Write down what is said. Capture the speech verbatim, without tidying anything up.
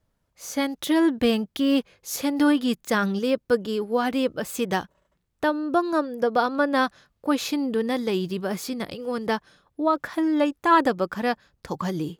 Central ꯕꯦꯡꯛꯀꯤ ꯁꯦꯟꯗꯣꯏꯒꯤ ꯆꯥꯡ ꯂꯦꯞꯄꯒꯤ ꯋꯥꯔꯦꯞ ꯑꯁꯤꯗ ꯇꯝꯕ ꯉꯝꯗꯕ ꯑꯃꯅ ꯀꯣꯏꯁꯤꯟꯗꯨꯅ ꯂꯩꯔꯤꯕ ꯑꯁꯤꯅ ꯑꯩꯉꯣꯟꯗ ꯋꯥꯈꯜ ꯂꯩꯇꯥꯗꯕ ꯈꯔ ꯊꯣꯛꯍꯜꯂꯤ꯫